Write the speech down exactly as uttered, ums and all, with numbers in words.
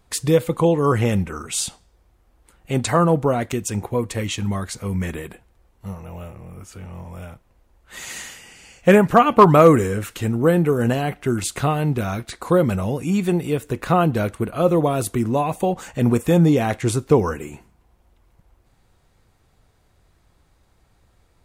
difficult or hinders. Internal brackets and quotation marks omitted. I don't know what I'm saying all that. An improper motive can render an actor's conduct criminal, even if the conduct would otherwise be lawful and within the actor's authority.